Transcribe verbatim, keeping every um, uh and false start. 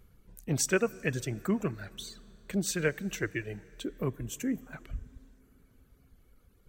Instead of editing Google Maps, consider contributing to OpenStreetMap.